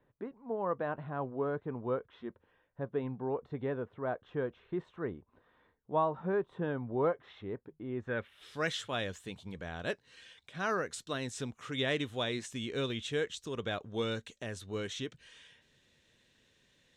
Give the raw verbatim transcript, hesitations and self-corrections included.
Bit more about how work and workship have been brought together throughout church history. While her term workship is a fresh way of thinking about it, Kara explains some creative ways the early church thought about work as worship.